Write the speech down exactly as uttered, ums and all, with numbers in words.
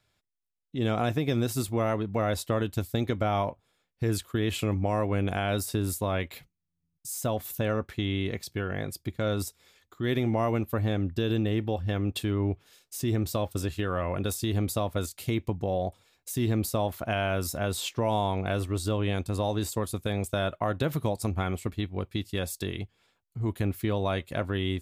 You know, and I think, and this is where I where I started to think about his creation of Marwyn as his like self-therapy experience, because creating Marwyn for him did enable him to see himself as a hero and to see himself as capable, see himself as as strong, as resilient, as all these sorts of things that are difficult sometimes for people with P T S D, who can feel like every